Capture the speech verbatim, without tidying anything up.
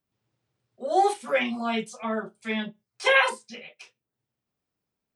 Wolframe lights are fantastic!